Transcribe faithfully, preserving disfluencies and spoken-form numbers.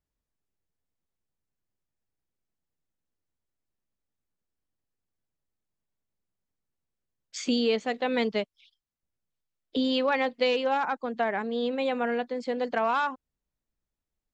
Sí, exactamente. Y bueno, te iba a contar, a mí me llamaron la atención del trabajo.